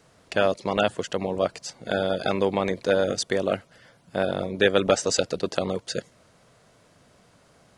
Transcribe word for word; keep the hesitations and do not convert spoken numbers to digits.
Att man är första målvakt eh, ändå man inte spelar. Eh, det är väl bästa sättet att träna upp sig.